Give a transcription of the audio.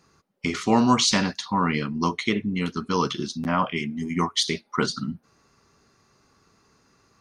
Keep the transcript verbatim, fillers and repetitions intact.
A former sanatorium located near the village is now a New York State prison.